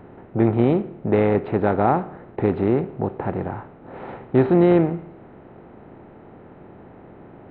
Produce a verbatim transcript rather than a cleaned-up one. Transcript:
능히 내 제자가 되지 못하리라. 예수님